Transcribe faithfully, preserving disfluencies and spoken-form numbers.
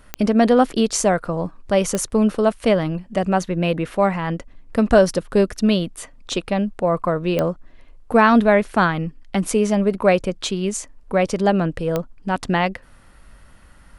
In the middle of each circle, place a spoonful of filling that must be made beforehand, composed of cooked meat, chicken, pork or veal, ground very fine, and seasoned with grated cheese, grated lemon peel, nutmeg,